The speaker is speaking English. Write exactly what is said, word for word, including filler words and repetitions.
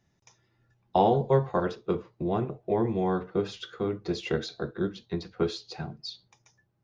All or part of one or more postcode districts are grouped into post towns.